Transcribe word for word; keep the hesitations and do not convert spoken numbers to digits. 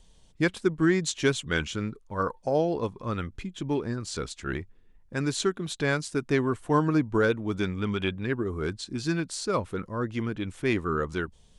Yet the breeds just mentioned are all of unimpeachable ancestry, and the circumstance that they were formerly bred within limited neighborhoods is in itself an argument in favor of their